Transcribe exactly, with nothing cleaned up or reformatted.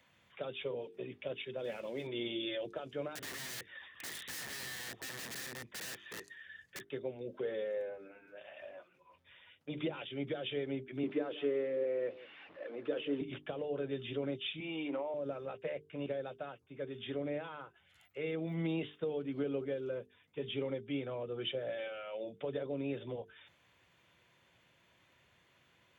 calcio, per il calcio italiano, quindi è un campionato perché comunque eh, mi piace, mi piace, mi, mi piace, eh, mi piace il calore del girone C, no? la, la tecnica e la tattica del girone A, e un misto di quello che è il, che è il girone B, no? Dove c'è un po' di agonismo.